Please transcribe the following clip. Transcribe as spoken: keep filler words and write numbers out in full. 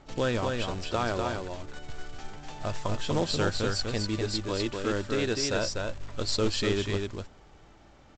Play options dialog. A functional surface can be displayed for a data set associated with